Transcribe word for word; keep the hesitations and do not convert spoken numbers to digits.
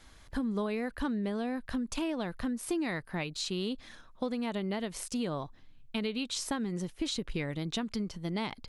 "Come lawyer, come miller, come tailor, come singer," cried she, holding out a net of steel, and at each summons a fish appeared and jumped into the net.